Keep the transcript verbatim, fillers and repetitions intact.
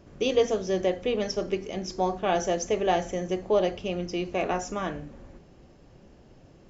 Dealers observed that premiums for big and small cars have stabilised since the quota came into effect last month.